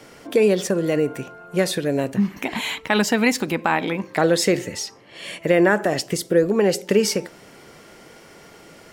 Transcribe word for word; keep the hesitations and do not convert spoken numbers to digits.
Και η Έλσα Δουλιανίτη. Γεια σου, Ρενάτα. Καλώς σε βρίσκω και πάλι. Καλώς ήρθες. Ρενάτα, στις προηγούμενες τρεις εκ...